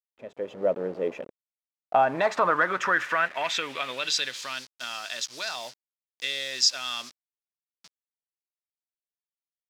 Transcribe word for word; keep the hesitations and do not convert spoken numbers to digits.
transportation reauthorization. Uh, next on the regulatory front, also on the legislative front uh, as well, is um,